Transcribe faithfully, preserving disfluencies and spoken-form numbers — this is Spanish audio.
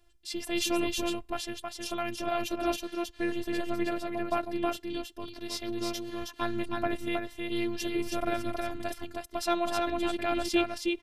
Si estáis solos, pues los pases, pases solamente para vosotros, pero si estáis en familia, vais a compartirlos por tres euros al mes, me parece un servicio realmente fantástico. Pasamos a la música, ahora sí, ahora sí.